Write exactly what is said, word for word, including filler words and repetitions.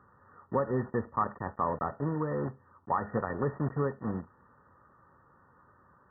What is this podcast all about anyway? Why should I listen to it? And